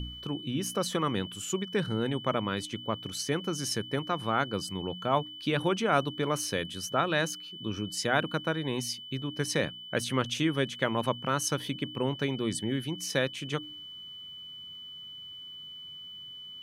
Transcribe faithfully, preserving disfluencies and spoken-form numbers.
e estacionamento subterrâneo para mais de quatrocentas e setenta vagas no local, que é rodeado pelas sedes da Alesc, do Judiciário Catarinense e do T C E. A estimativa é de que a nova praça fique pronta em dois mil e vinte e sete, de acordo